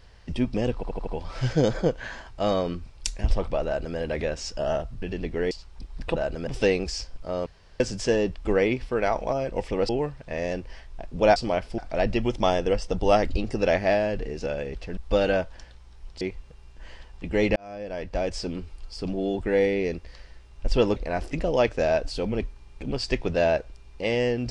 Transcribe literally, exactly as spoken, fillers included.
Duke Medical. um, I'll talk about that in a minute, I guess. Uh, bit into gray. That in a minute. Things. Um, as it said, gray for an outline or for the rest of the floor, and what I, my floor, what I did with my the rest of the black ink that I had is I turned, but uh, the gray dye, and I dyed some some wool gray, and that's what I look. And I think I like that, so I'm gonna I'm gonna stick with that. And